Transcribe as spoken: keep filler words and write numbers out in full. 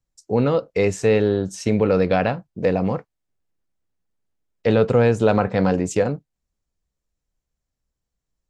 Uno es el símbolo de Gara, del amor. El otro es la marca de maldición.